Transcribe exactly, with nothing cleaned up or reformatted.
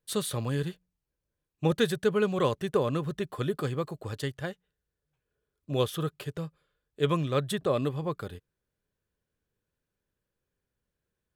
ସମୟରେ ମୋତେ ଯେତେବେଳେ ମୋର ଅତୀତ ଅନୁଭୂତି ଖୋଲି କହିବାକୁ କୁହାଯାଇଥାଏ, ମୁଁ ଅସୁରକ୍ଷିତ ଏବଂ ଲଜ୍ଜିତ ଅନୁଭବ କରେ।